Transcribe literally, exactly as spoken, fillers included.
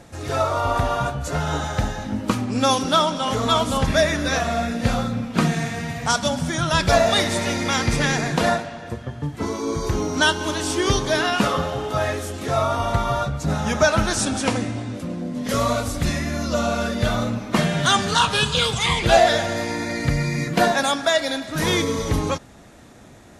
Your time. No, no, no, You're no, no, baby. I don't feel like baby. I'm wasting my time. Ooh, not when it's you, girl. Don't waste your time. You better listen to me. You're still a young man. I'm loving you only. Baby. And I'm begging and pleading.